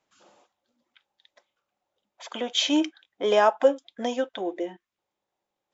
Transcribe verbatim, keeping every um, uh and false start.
включи ляпы на ютубе